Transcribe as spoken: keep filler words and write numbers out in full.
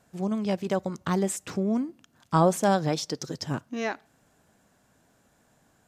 Wohnungen ja wiederum alles tun, außer Rechte Dritter. Ja.